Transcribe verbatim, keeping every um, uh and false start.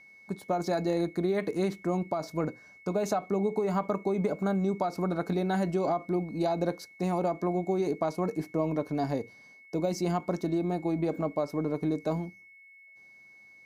कुछ बार से आ जाएगा क्रिएट ए स्ट्रॉन्ग पासवर्ड। तो गाइस आप लोगों को यहाँ पर कोई भी अपना न्यू पासवर्ड रख लेना है जो आप लोग याद रख सकते हैं और आप लोगों को ये पासवर्ड स्ट्रॉन्ग रखना है। तो गाइस यहाँ पर चलिए मैं कोई भी अपना पासवर्ड रख लेता हूँ।